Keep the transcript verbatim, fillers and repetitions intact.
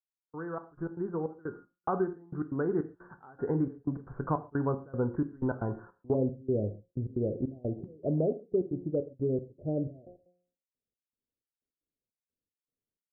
career opportunities or whether other things related uh, to Indy, you can give us a call, three one seven, two three nine, one zero zero nine. A nice thing that you guys do is combat